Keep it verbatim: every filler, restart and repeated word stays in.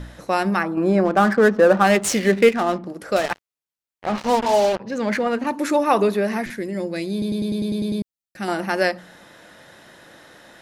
喜欢马莹莹，我当初是觉得她那气质非常的独特呀。然后就怎么说呢？她不说话，我都觉得她属于那种文艺。看到她在